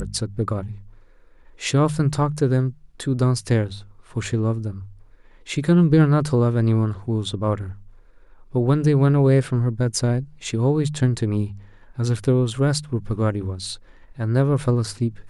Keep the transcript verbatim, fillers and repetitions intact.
said Begari. She often talked to them two downstairs, for she loved them. She couldn't bear not to love anyone who was about her. But when they went away from her bedside, she always turned to me, as if there was rest where Begari was, and never fell asleep